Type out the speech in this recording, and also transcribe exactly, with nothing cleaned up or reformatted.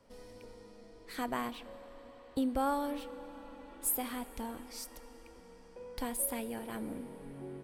خبر این بار صحت داشت تا از سیارمون.